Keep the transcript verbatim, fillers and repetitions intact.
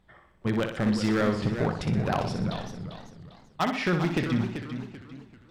We went from zero to fourteen thousand. I'm sure we could do